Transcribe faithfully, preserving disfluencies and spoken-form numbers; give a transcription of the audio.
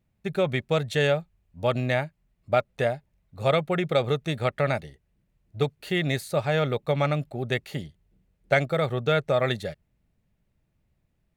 ପ୍ରାକୃତିକ ବିପର୍ଯ୍ୟୟ, ବନ୍ୟା, ବାତ୍ୟା, ଘରପୋଡ଼ି ପ୍ରଭୃତି ଘଟଣାରେ ଦୁଃଖୀ ନିଃସହାୟ ଲୋକମାନଙ୍କୁ ଦେଖି ତାଙ୍କର ହୃଦୟ ତରଳିଯାଏ ।